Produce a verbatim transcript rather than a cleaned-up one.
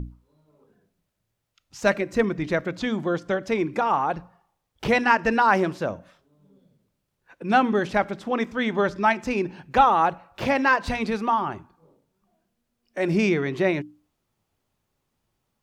Second Timothy chapter two, verse thirteen. God cannot deny himself. Numbers chapter twenty-three, verse nineteen. God cannot change his mind. And here in James